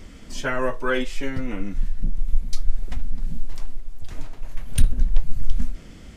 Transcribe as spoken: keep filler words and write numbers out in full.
shower operation and